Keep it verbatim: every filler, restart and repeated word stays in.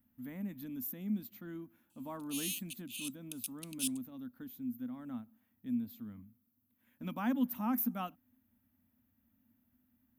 advantage. And the same is true of our relationships within this room and with other Christians that are not in this room. And the Bible talks about